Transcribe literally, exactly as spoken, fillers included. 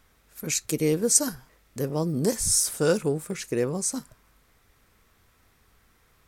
Forskrevet seg. Det var ness før hun forskrev seg.